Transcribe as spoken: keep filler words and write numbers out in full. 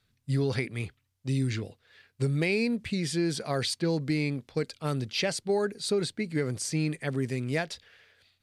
you will hate me. The usual. The main pieces are still being put on the chessboard, so to speak. You haven't seen everything yet.